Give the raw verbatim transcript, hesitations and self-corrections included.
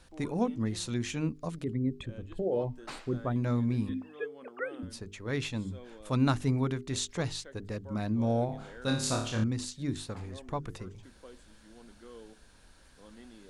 The ordinary solution of giving it to the poor would by no means situation, for nothing would have distressed the dead man more than such a misuse of his property.